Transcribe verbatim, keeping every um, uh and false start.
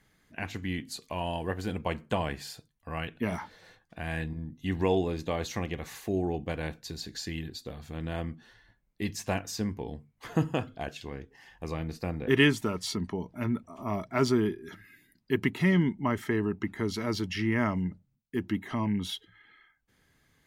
attributes are represented by dice, right? Yeah. And you roll those dice trying to get a four or better to succeed at stuff. And um, it's that simple, actually, as I understand it. It is that simple. And uh, as a, it became my favorite because as a G M, it becomes